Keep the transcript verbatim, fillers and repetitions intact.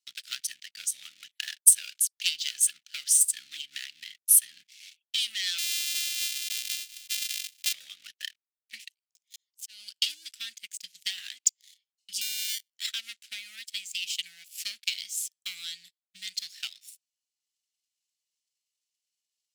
all the content that goes along with that. So it's pages and posts and lead magnets and email along with it. Perfect. So in the context of that, you have a prioritization or a focus on mental health.